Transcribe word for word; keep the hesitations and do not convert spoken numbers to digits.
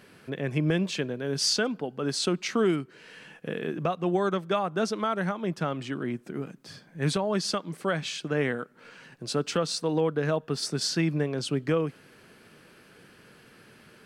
And he mentioned it, and it's simple, but it's so true about the Word of God. Doesn't matter how many times you read through it. There's always something fresh there. And so I trust the Lord to help us this evening as we go.